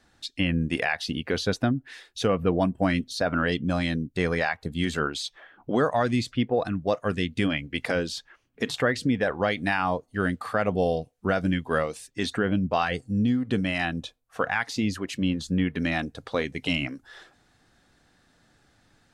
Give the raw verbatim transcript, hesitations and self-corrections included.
in the Axie ecosystem. So of the one point seven or eight million daily active users, where are these people and what are they doing? Because it strikes me that right now, your incredible revenue growth is driven by new demand for Axies, which means new demand to play the game.